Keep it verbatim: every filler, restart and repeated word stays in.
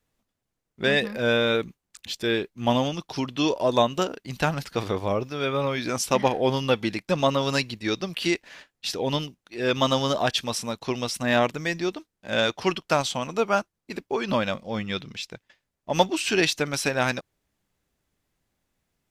Hı Ve hı. e, işte manavını kurduğu alanda internet kafe vardı ve ben o yüzden sabah onunla birlikte manavına gidiyordum ki işte onun e, manavını açmasına, kurmasına yardım ediyordum. E, kurduktan sonra da ben gidip oyun oyna oynuyordum işte. Ama bu süreçte mesela hani